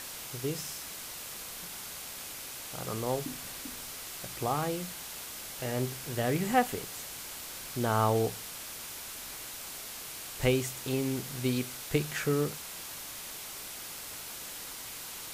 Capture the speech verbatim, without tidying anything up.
this, I don't know, apply, and there you have it. Now paste in the picture